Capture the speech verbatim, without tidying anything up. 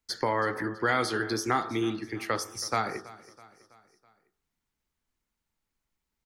bar of your browser does not mean you can trust the site.